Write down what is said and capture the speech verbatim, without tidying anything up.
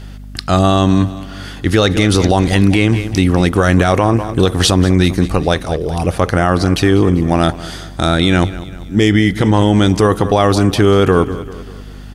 Um, if you like games with a long end game that you really grind out on, you're looking for something that you can put like a lot of fucking hours into, and you want to, uh, you know, maybe come home and throw a couple hours into it, or